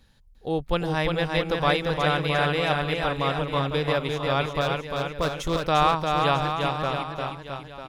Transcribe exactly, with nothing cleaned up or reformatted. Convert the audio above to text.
Oppenheimer ने तबाही मचाने वाले अपने परमाणु बम दे आविष्कार पर पछतावा जाहिर कीता।